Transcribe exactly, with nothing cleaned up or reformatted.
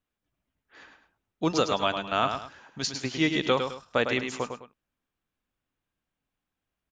Unserer Meinung nach müssen wir hier jedoch bei dem von